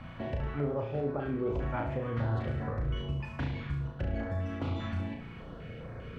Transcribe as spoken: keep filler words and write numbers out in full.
over the whole bandwidth of that four master frame.